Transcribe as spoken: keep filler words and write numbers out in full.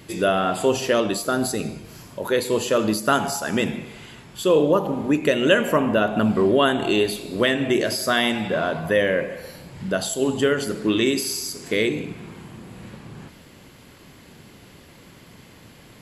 the social distancing. Okay, social distance, I mean. So what we can learn from that, number one, is when they assigned uh, their the soldiers, the police, okay,